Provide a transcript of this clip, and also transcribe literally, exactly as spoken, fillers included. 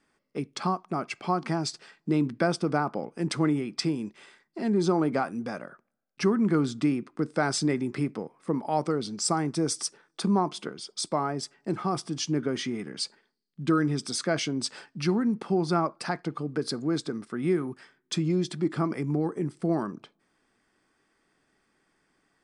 a top-notch podcast named Best of Apple in twenty eighteen, and has only gotten better. Jordan goes deep with fascinating people, from authors and scientists to mobsters, spies, and hostage negotiators. During his discussions, Jordan pulls out tactical bits of wisdom for you to use to become a more informed